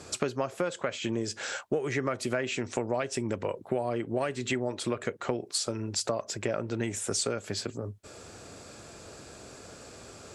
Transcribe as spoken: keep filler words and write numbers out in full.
I suppose my first question is, what was your motivation for writing the book? Why why did you want to look at cults and start to get underneath the surface of them?